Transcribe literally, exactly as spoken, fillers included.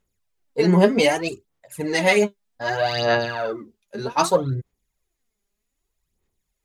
المهم يعني في النهاية، آه اللي حصل